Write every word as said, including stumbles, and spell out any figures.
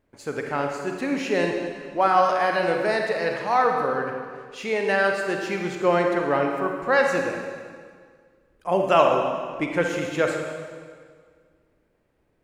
So the Constitution, while at an event at Harvard, she announced that she was going to run for president. Although, because she's just